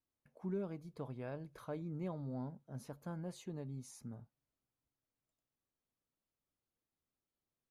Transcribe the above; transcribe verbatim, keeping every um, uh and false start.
La couleur éditoriale trahit néanmoins un certain nationalisme.